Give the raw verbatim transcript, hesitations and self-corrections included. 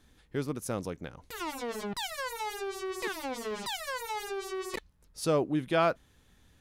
Here's what it sounds like now. So we've got